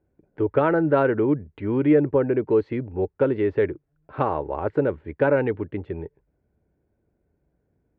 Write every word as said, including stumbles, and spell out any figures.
దుకాణందారుడు durian పండుని కోసి ముక్కలు చేశాడు. ఆ వాసన వికారాన్ని పుట్టించింది.